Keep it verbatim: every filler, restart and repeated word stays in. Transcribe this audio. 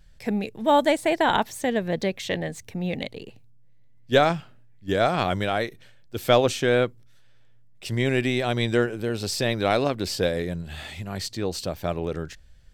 commu- well, they say the opposite of addiction is community. Yeah. Yeah. I mean, I, the fellowship, community, I mean, there, there's a saying that I love to say, and, you know, I steal stuff out of literature.